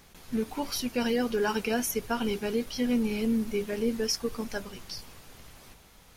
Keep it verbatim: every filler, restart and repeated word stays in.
Le cours supérieur de l'Arga sépare les vallées pyrénéennes des vallées basco-cantabriques.